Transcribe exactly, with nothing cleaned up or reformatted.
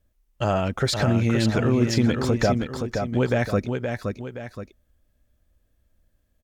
Uh, Chris Cunningham, uh, Chris Cunningham, the early team that clicked up, clicked up way back, like way back, like way back, like.